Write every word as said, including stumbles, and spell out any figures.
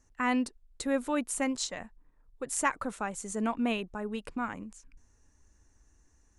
and, to avoid censure, what sacrifices are not made by weak minds?